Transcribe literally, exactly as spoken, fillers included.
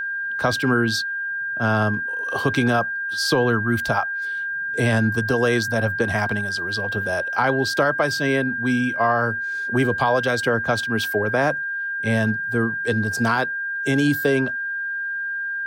customers um, hooking up solar rooftop and the delays that have been happening as a result of that. I will start by saying we are, we've apologized to our customers for that. And the and it's not anything